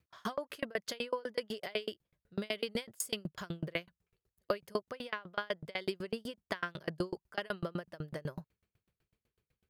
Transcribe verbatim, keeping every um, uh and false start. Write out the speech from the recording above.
ꯍꯧꯈꯤꯕ ꯆꯌꯣꯜꯗꯒꯤ ꯑꯩ ꯃꯦꯔꯤꯅꯦꯠꯁꯤꯡ ꯐꯪꯗ꯭ꯔꯦ, ꯑꯣꯏꯊꯣꯛꯄ ꯌꯥꯕ ꯗꯦꯂꯤꯕꯔꯤꯒꯤ ꯇꯥꯡ ꯑꯗꯨ ꯀꯔꯝꯕ ꯃꯇꯝꯗꯅꯣ?